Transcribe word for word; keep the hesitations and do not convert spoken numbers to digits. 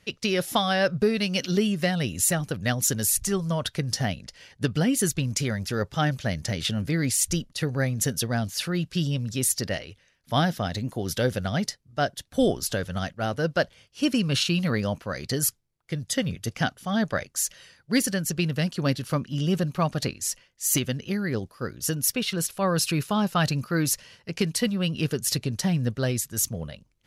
Hectare fire burning at Lee Valley, south of Nelson, is still not contained. The blaze has been tearing through a pine plantation on very steep terrain since around three p.m. yesterday. Firefighting caused overnight, but paused overnight rather, but heavy machinery operators continued to cut fire breaks. Residents have been evacuated from eleven properties. Seven aerial crews and specialist forestry firefighting crews are continuing efforts to contain the blaze this morning.